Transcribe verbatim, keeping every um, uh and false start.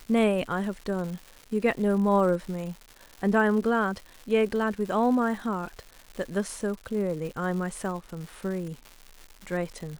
Nay, I have done, you get no more of me, and I am glad, yea, glad with all my heart, that thus so clearly I myself am free. Drayton.